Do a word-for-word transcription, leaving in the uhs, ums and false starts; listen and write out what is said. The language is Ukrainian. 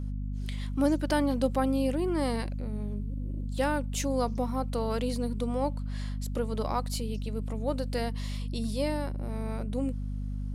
У мене питання до пані Ірини. Я чула багато різних думок з приводу акцій, які ви проводите, і є думки,